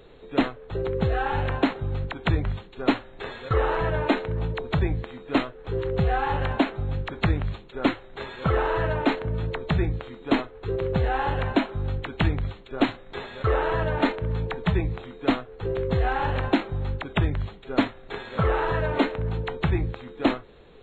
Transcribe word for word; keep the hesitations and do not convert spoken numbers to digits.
done, the things you've done, the things you've done, the things you've done, the things you've done, the things you've done, the things you've done, the things you've done, the things you've done.